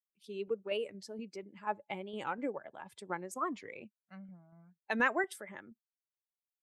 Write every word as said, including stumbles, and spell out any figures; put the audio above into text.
he would wait until he didn't have any underwear left to run his laundry. Mm-hmm. And that worked for him.